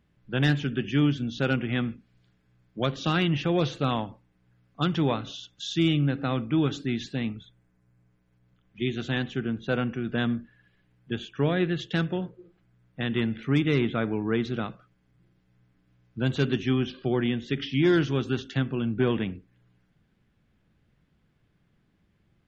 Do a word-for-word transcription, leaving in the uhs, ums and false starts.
Then answered the Jews and said unto him, What sign showest thou unto us, seeing that thou doest these things? Jesus answered and said unto them, Destroy this temple, and in three days I will raise it up. Then said the Jews, Forty and six years was this temple in building.